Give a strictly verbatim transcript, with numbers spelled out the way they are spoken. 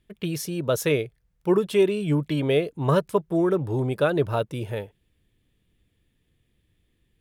TC बसें Puducherry UT में महत्वपूर्ण भूमिका निभाती हैं।